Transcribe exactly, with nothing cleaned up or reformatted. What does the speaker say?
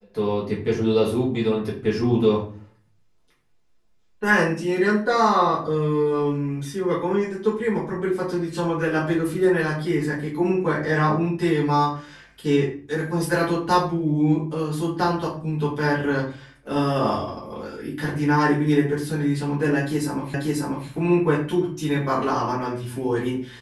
Ti è piaciuto da subito, non ti è piaciuto? Senti, in realtà, ehm, sì, vabbè, come hai detto prima, proprio il fatto, diciamo, della pedofilia nella Chiesa, che comunque era un tema che era considerato tabù, eh, soltanto appunto per eh, i cardinali, quindi le persone, diciamo, della Chiesa, ma, Chiesa, ma che comunque tutti ne parlavano al di fuori.